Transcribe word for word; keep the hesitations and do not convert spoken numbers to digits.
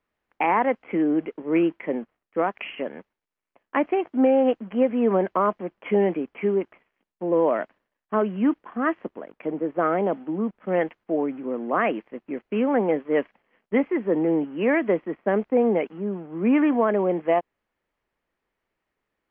attitude reconstruction, I think may give you an opportunity to explore how you possibly can design a blueprint for your life. If you're feeling as if this is a new year, this is something that you really want to invest